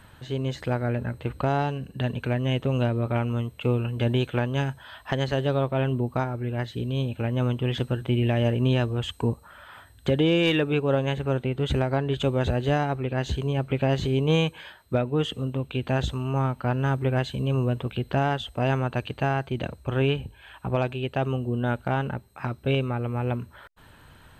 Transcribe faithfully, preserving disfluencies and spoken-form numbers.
Sini setelah kalian aktifkan dan iklannya itu nggak bakalan muncul. Jadi iklannya hanya saja kalau kalian buka aplikasi ini iklannya muncul seperti di layar ini ya bosku. Jadi lebih kurangnya seperti itu, silahkan dicoba saja aplikasi ini. Aplikasi ini bagus untuk kita semua karena aplikasi ini membantu kita supaya mata kita tidak perih apalagi kita menggunakan H P malam-malam.